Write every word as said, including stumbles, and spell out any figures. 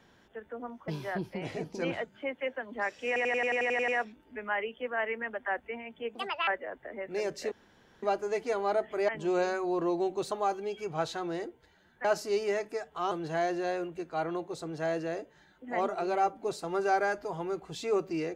तो हम खुल जाते हैं। इतने अच्छे से समझा के बीमारी के बारे में बताते हैं कि एक आ जाता है। नहीं, अच्छी बात है। देखिए, हमारा प्रयास जो है वो रोगों को सम आदमी की भाषा में प्रयास यही है कि आप समझाया जाए, उनके कारणों को समझाया जाए, और अगर आपको समझ आ रहा है तो हमें खुशी होती है